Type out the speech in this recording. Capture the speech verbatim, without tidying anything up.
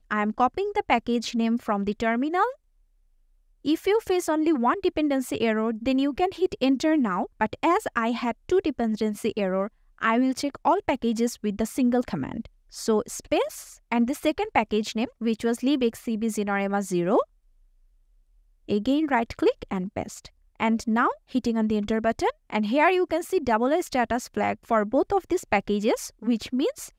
I am copying the package name from the terminal. If you face only one dependency error, then you can hit enter now. But as I had two dependency error, I will check all packages with the single command. So space and the second package name, which was libxcbxinerama zero. Again right click and paste. And now hitting on the enter button, and here you can see double A status flag for both of these packages, which means